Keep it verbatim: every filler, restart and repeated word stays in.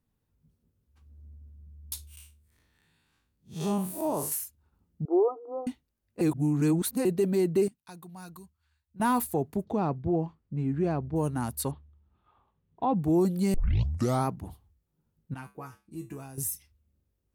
DeVos bụ onye egwuregwu site n'edemede agụmagụ n'afọ puku abụọ na iri abụọ na atọ. Ọ bụ onye abụ nakwa ịdụ azị.